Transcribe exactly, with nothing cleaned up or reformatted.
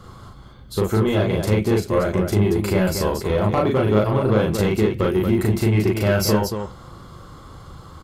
So for me, I can take this or I continue to cancel. Okay, I'm probably going to go, I'm going to go ahead and take it, but if you continue to cancel,